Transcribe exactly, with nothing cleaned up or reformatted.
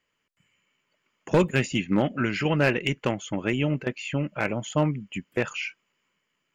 Progressivement, le journal étend son rayon d'action à l'ensemble du Perche.